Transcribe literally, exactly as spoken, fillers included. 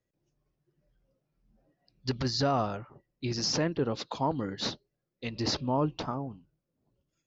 The bazaar is a center of commerce in the small town.